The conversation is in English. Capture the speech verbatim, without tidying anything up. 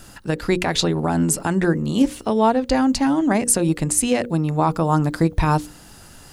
The creek actually runs underneath a lot of downtown, right? So you can see it when you walk along the creek path.